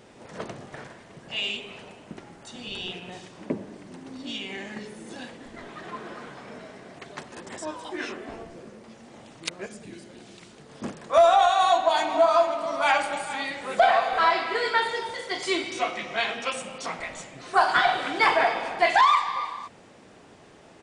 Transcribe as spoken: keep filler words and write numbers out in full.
Eighteen years. Excuse me. Oh, I know that the last secret. Sir, I really must insist that you... Chuck it, man, just chuck it. Well, I never...